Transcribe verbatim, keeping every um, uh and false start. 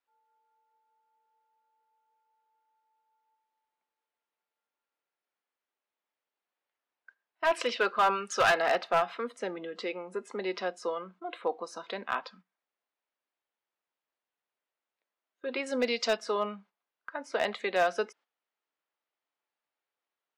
Herzlich willkommen zu einer etwa fünfzehnminütigen Sitzmeditation mit Fokus auf den Atem. Für diese Meditation kannst du entweder sitzen